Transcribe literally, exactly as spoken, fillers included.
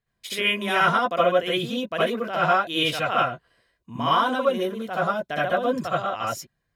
श्रेण्याः पर्वतैः परिवृतः एषः मानवनिर्मितः तटबन्धः आसीत्।